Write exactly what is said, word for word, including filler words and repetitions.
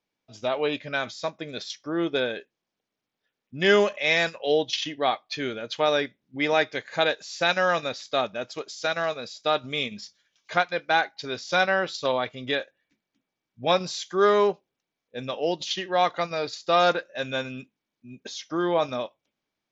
That way you can have something to screw the new and old sheetrock to. That's why like we like to cut it center on the stud. That's what center on the stud means. Cutting it back to the center so I can get one screw in the old sheetrock on the stud and then screw on the